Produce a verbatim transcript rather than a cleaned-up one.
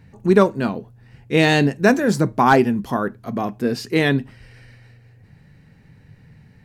We don't know. And then there's the Biden part about this. And